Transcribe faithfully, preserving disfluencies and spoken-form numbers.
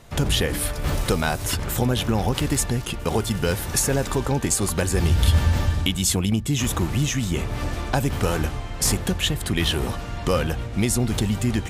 Top Chef. Tomates, fromage blanc roquette et speck, rôti de bœuf, salade croquante et sauce balsamique. Édition limitée jusqu'au huit juillet. Avec Paul, c'est Top Chef tous les jours. Paul, maison de qualité depuis